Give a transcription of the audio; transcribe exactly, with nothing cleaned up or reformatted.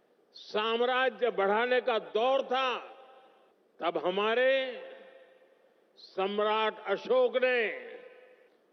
साम्राज्य बढ़ाने का दौर था, तब हमारे सम्राट अशोक ने